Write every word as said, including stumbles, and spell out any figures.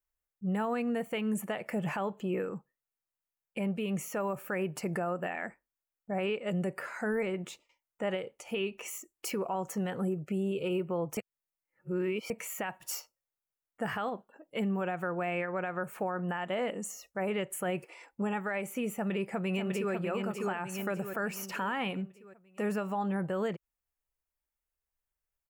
knowing the things that could help you and being so afraid to go there, right? And the courage that it takes to ultimately be able to accept the help in whatever way or whatever form that is, right? It's like whenever I see somebody coming somebody into coming a yoga into class for the first time, there's a vulnerability.